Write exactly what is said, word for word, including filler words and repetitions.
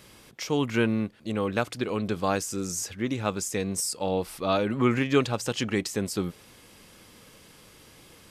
Children, you know, left to their own devices, really have a sense of, uh, we really don't have such a great sense of